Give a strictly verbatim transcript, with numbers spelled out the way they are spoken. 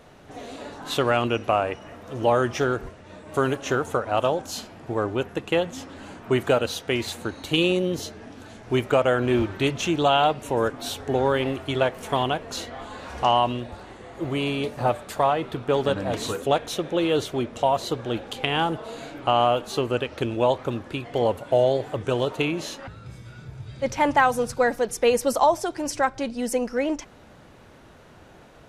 surrounded by larger furniture for adults who are with the kids. We've got a space for teens. We've got our new DigiLab for exploring electronics. Um, we have tried to build it as flexibly as we possibly can uh, so that it can welcome people of all abilities. The ten thousand square foot space was also constructed using green